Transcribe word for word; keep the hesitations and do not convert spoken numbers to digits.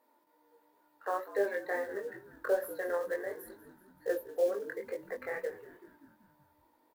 After retirement, Kirsten organized his own cricket academy.